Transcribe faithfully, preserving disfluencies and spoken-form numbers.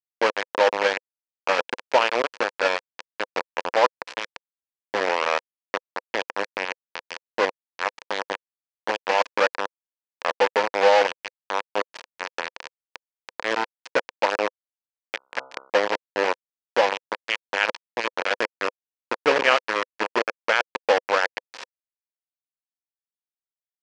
where they get all the way uh, to the finals, and uh, for uh, for uh, so absolutely win loss record, uh, both overall and conference, and uh, step finals. Over for Falling for Madison, but I think you're, you're filling out your, your women's basketball brackets